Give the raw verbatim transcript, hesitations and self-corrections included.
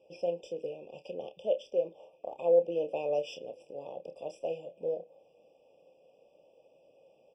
anything to them. I cannot touch them, or I will be in violation of the law because they have more